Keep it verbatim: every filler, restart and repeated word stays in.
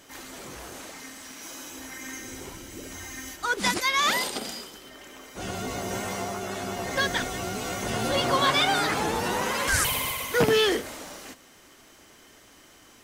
お宝？なんだ？吸い込まれる！ルフィ！